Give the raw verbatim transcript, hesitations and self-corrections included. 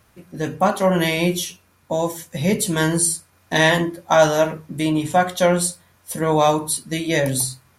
The patronage of hetmans and other benefactors throughout the years.